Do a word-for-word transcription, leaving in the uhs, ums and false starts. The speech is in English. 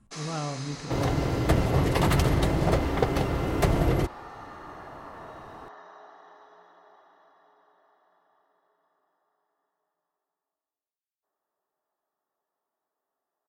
Allow me to...